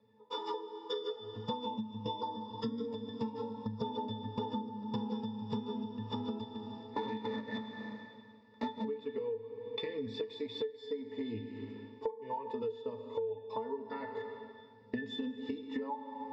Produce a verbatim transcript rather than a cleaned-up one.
Weeks ago, King sixty-six C P put me onto this stuff called PyroPak Instant Heat Gel.